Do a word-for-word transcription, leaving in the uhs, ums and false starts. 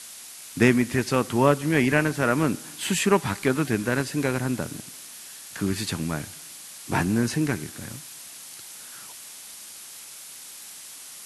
내 밑에서 도와주며 일하는 사람은 수시로 바뀌어도 된다는 생각을 한다면 그것이 정말 맞는 생각일까요?